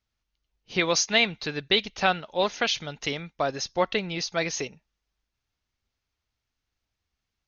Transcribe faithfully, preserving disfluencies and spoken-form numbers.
He was named to the Big Ten All-Freshman team by the Sporting News magazine.